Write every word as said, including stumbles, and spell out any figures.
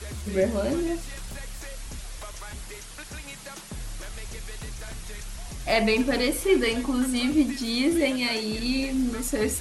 Vergonha. É bem parecida, inclusive dizem aí no seu